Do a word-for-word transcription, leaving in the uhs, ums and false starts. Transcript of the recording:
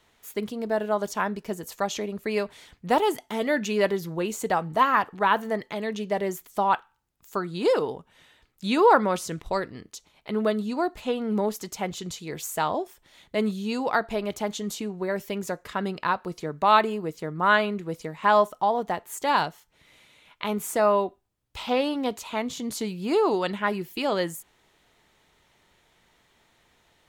thinking about it all the time because it's frustrating for you, that is energy that is wasted on that rather than energy that is thought for you. You are most important. And when you are paying most attention to yourself, then you are paying attention to where things are coming up with your body, with your mind, with your health, all of that stuff. And so paying attention to you and how you feel is